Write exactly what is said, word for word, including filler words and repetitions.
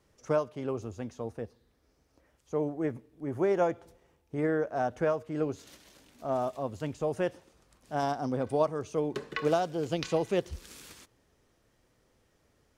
twelve kilos of zinc sulfate. So we've, we've weighed out here uh, twelve kilos uh, of zinc sulfate, uh, and we have water. So we'll add the zinc sulfate.